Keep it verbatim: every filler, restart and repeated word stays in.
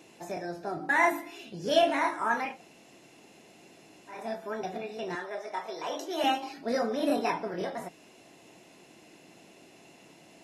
दोस्तों बस ये था ऑनर फोन डेफिनेटली नाम से काफी लाइट भी है। मुझे उम्मीद है कि आपको वीडियो पसंद